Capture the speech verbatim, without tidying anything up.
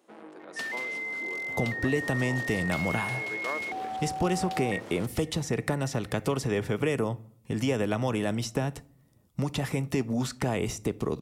completamente enamorada. Es por eso que en fechas cercanas al catorce de febrero, el Día del Amor y la Amistad, mucha gente busca este producto.